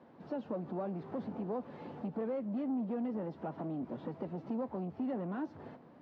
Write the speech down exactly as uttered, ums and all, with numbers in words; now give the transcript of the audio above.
su habitual dispositivo y prevé diez millones de desplazamientos. Este festivo coincide además